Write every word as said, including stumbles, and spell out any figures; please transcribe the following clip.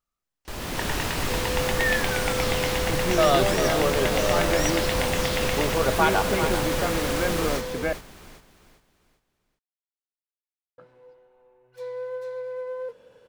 呃，就是说这个，不是说这发展。